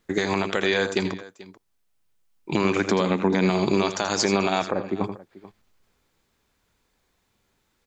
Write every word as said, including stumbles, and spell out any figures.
que es una pérdida de tiempo. Un ritual, porque no, no estás haciendo nada práctico.